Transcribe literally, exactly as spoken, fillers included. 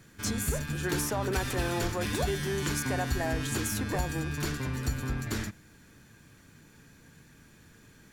Je le sors le matin, on vole tous les deux jusqu'à la plage, c'est super bon.